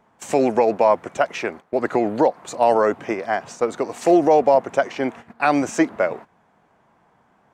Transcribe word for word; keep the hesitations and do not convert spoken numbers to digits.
full roll bar protection, what they call R O P S, R O P S. So it's got the full roll bar protection and the seat belt.